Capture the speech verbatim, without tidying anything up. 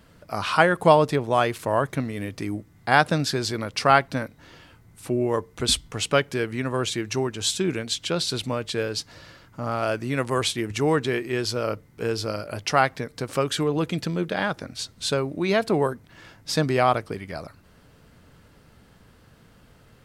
a higher quality of life for our community. Athens is an attractant for pers- prospective University of Georgia students just as much as uh, the University of Georgia is a is a attractant to folks who are looking to move to Athens. So we have to work symbiotically together.